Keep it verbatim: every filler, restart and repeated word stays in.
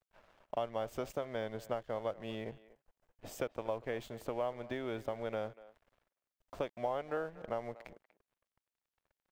on my system, and it's not going to let me set the location. So what I'm going to do is I'm going to click monitor, and I'm going to